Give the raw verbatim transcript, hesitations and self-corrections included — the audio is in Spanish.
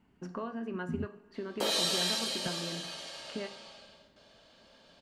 cosas y más si, lo, si uno tiene confianza, porque también que